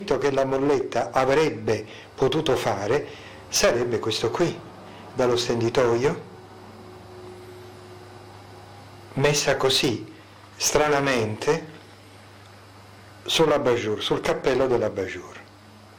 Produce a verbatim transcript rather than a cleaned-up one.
che la molletta avrebbe potuto fare sarebbe questo qui, dallo stenditoio, messa così stranamente sull'abajur, sul cappello dell'abajur.